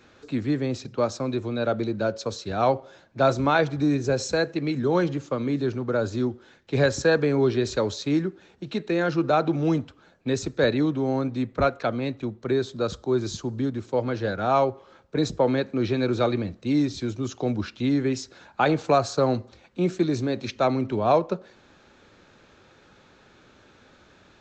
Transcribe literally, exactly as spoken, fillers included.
que vivem em situação de vulnerabilidade social, das mais de dezessete milhões de famílias no Brasil que recebem hoje esse auxílio e que tem ajudado muito nesse período onde praticamente o preço das coisas subiu de forma geral, principalmente nos gêneros alimentícios, nos combustíveis. A inflação, infelizmente, está muito alta.